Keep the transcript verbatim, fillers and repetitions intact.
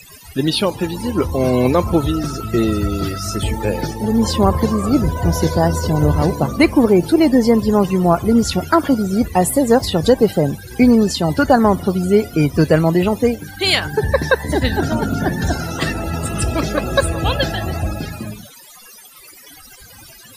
L'émission Imprévisible, on improvise et c'est super. L'émission Imprévisible, on sait pas si on l'aura ou pas. Découvrez tous les deuxièmes dimanches du mois l'émission Imprévisible à seize heures sur Jet F M. Une émission totalement improvisée et totalement déjantée. Rien. Ça fait le temps.